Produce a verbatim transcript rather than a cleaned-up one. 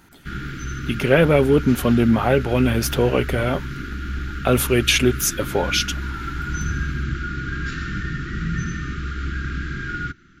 Die Gräber wurden von dem Heilbronner Historiker Alfred Schlitz erforscht.